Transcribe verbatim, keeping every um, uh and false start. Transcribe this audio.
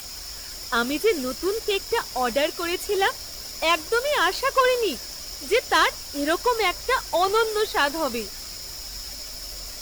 আমি যে নতুন কেকটা অর্ডার করেছিলাম একদমই আশা করিনি যে তার এরকম একটা অনন্য স্বাদ হবে।